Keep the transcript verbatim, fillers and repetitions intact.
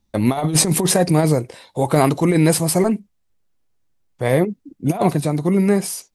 لما بلاي ستيشن اربعة ساعة ما نزل، هو كان عند كل الناس مثلا؟ فاهم؟ لا، ما كانش عند كل الناس.